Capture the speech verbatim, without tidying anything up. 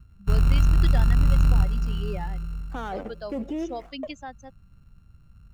Birthdays पे तो जाना भी वैसे बाहर ही चाहिए यार। हाँ, और बताओ क्योंकि शॉपिंग के साथ साथ